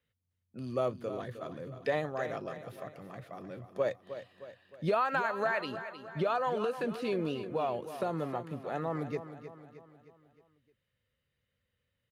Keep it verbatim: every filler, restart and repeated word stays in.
Love the life I live. Damn right I love the fucking life I live. But y'all not ready. Y'all don't listen to me. Well, some of my people. And I'm gonna get